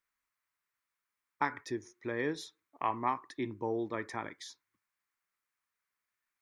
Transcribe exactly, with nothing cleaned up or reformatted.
Active players are marked in bold italics.